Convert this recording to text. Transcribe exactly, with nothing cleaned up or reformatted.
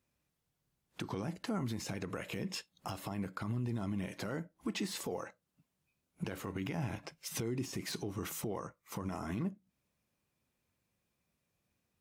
To collect terms inside a bracket, I'll find a common denominator, which is four. Therefore we get thirty-six over four for nine.